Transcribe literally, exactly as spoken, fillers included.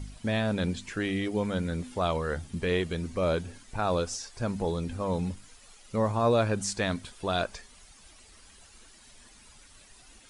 Man and tree, woman and flower, babe and bud, palace, temple and home, Norhala had stamped flat.